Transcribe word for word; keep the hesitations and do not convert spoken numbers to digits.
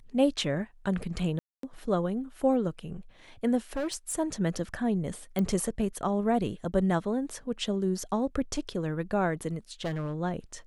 Nature, uncontainable, flowing, forelooking, in the first sentiment of kindness, anticipates already a benevolence which shall lose all particular regards in its general light.